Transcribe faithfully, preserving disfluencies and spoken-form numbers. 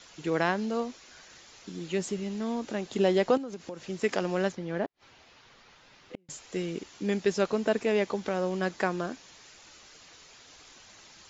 llorando. Y yo así de, no, tranquila. Ya cuando se, por fin se calmó la señora, este, me empezó a contar que había comprado una cama